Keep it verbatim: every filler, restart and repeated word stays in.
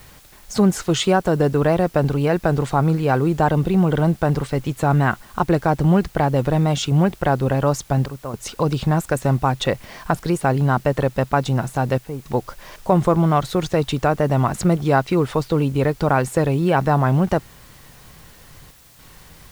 Sunt sfâșiată de durere pentru el, pentru familia lui, dar în primul rând pentru fetița mea. A plecat mult prea devreme și mult prea dureros pentru toți. Odihnească-se în pace, a scris Alina Petre pe pagina sa de Facebook. Conform unor surse citate de mass media, fiul fostului director al S R I avea mai multe